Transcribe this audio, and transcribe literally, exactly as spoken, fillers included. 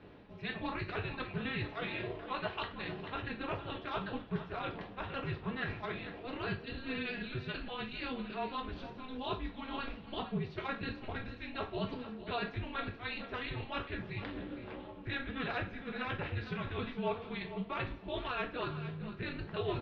زين وريت على الدبلية هذا حطني احنا درسنا وكاننا والبرتال احنا ريت الريت اللجنة المالية والاعضاء مجلس النواب يقولون ماكو هيك عدد مهندسين نفط قاعدين وما متعين تعيين ومركزي. زين من العزيز اللي عاد احنا شنو ذولي واقفين وبعد فوق مع اعداد زين مستوى